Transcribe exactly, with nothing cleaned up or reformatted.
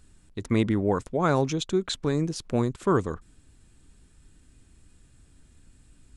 It may be worthwhile just to explain this point further.